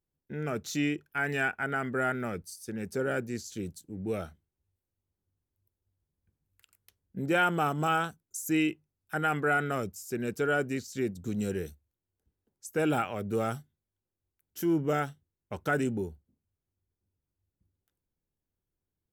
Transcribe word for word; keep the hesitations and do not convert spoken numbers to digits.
nnọchi anya Anambra North Senatorial District ugbu a. Ndị ama ama si Anambra North Senatorial District gụnyere Stella Odua, Chuba Ọkadigbo,